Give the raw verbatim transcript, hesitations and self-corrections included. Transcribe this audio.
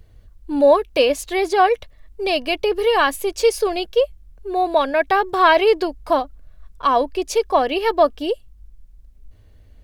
ମୋ' test result ନେଗେଟିଭ୍‌ରେ ଆସିଛି ଶୁଣିକି ମୋ' ମନଟା ଭାରି ଦୁଃଖ । ଆଉ କିଛି କରିହେବ କି?